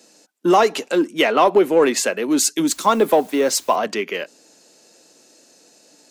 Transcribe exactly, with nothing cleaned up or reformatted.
like uh, yeah, like we've already said, it was it was kind of obvious, but I dig it.